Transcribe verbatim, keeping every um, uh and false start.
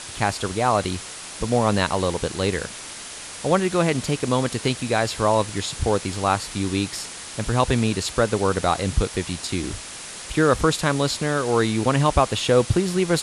cast a reality, but more on that a little bit later. I wanted to go ahead and take a moment to thank you guys for all of your support these last few weeks and for helping me to spread the word about Input fifty-two. If you're a first-time listener or you want to help out the show, please leave us